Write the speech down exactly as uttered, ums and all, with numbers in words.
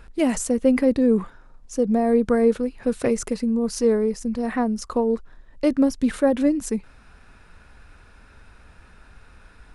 "Yes, I think I do," said Mary bravely, her face getting more serious and her hands cold. "It must be Fred Vincy."